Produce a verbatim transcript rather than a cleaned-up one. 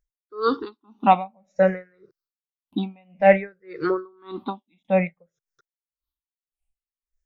Todos estos trabajos están en el Inventario de Monumentos Históricos.